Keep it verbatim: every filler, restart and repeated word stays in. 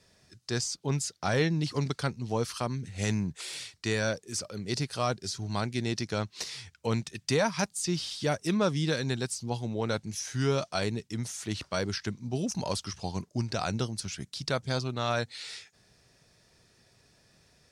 des uns allen nicht unbekannten Wolfram Henn. Der ist im Ethikrat, ist Humangenetiker und der hat sich ja immer wieder in den letzten Wochen und Monaten für eine Impfpflicht bei bestimmten Berufen ausgesprochen. Unter anderem zum Beispiel Kita-Personal,